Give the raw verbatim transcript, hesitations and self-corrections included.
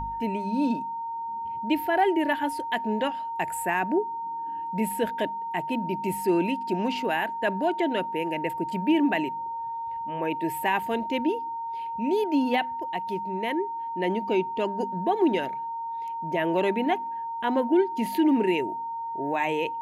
fàttali yii di faral di raxasu ak ndox ak saabu di sëqët ak it di tisooli ci mouchoir te boo ca noppee nga def ko ci biir mbalit moytu saafonte bi lii di yàpp ak it nen nañu koy togg ba mu ñor jàngoro bi nag amagul ci sunum réew waaye